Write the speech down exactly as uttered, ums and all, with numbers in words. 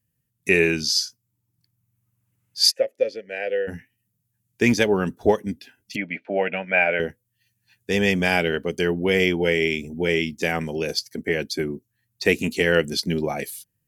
is stuff doesn't matter. Things that were important to you before don't matter. They may matter, but they're way, way, way down the list compared to taking care of this new life.